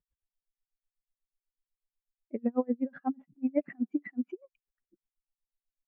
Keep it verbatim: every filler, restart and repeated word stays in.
اللي هو زيرو خمس اتنينات خمسين خمسين.